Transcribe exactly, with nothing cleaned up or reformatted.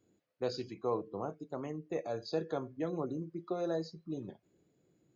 Clasificó automáticamente al ser campeón olímpico de la disciplina.